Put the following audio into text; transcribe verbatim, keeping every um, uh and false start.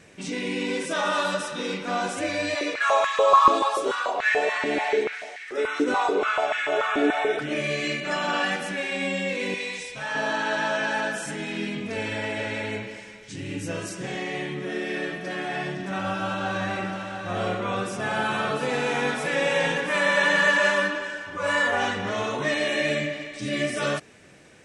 Jesus, because he knows the way through the world, he guides me each passing day. Jesus came, lived, and died, a rose now lives in heaven, where I'm going, Jesus.